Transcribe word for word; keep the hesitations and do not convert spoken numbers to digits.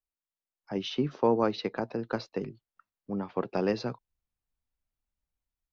Així fou aixecat el castell, una fortalesa consolidada.